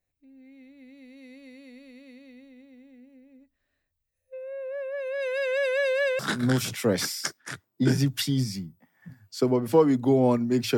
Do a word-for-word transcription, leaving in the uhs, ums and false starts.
No stress. Easy peasy. So, but before we go on, make sure